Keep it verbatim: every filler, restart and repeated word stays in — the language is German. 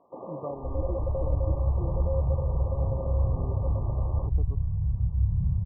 überlege ich so ein bisschen, äh, ist das